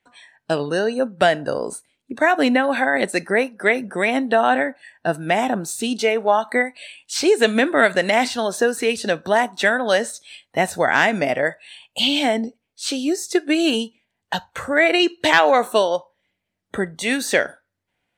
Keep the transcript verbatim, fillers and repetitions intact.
A'Lelia Bundles. You probably know her as a great-great-granddaughter of Madam C J Walker. She's a member of the National Association of Black Journalists. That's where I met her. And she used to be a pretty powerful producer